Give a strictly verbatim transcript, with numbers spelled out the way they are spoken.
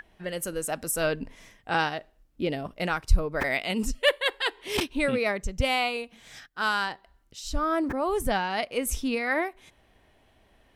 minutes of this episode, uh, you know, in October. And here we are today. Uh, Sean Rosa is here.